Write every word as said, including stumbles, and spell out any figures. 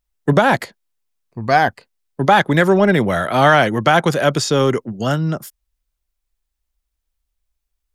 We're back. We're back. We're back. We never went anywhere. All right. We're back with episode one